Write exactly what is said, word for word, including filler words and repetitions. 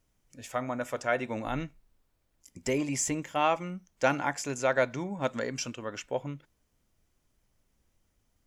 Ich fange mal in der Verteidigung an. Daly Sinkgraven, dann Axel Zagadou, hatten wir eben schon drüber gesprochen.